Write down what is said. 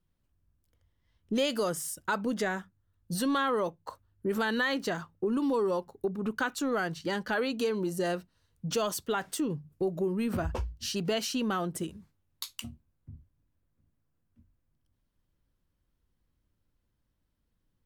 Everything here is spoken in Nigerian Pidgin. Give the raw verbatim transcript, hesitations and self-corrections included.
Lagos, Abuja, Zuma Rock, River Niger, Olumo Rock, Obudukatu Ranch, Yankari Game Reserve, Jos Plateau, Ogun River, Shibeshi Mountain.